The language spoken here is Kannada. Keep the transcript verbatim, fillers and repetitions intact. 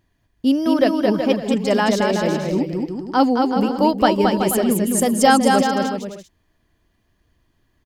ಇನ್ನೂರಕ್ಕೂ ಹೆಚ್ಚು ಜಲಾಶಯಗಳಿದ್ದು ಅವು ವಿಕೋಪ ಎದುರಿಸಲು ಸಜ್ಜಾಗುವಷ್ಟು